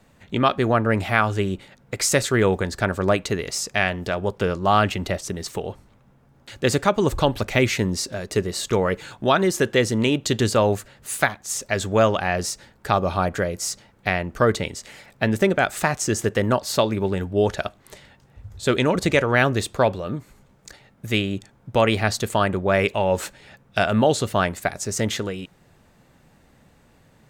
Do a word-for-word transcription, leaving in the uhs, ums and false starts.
You might be wondering how the accessory organs kind of relate to this and uh, what the large intestine is for. There's a couple of complications uh, to this story. One is that there's a need to dissolve fats as well as carbohydrates and proteins. And the thing about fats is that they're not soluble in water. So in order to get around this problem, the body has to find a way of uh, emulsifying fats, essentially